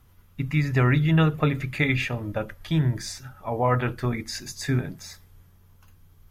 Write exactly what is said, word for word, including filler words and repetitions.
It is the original qualification that King's awarded to its students.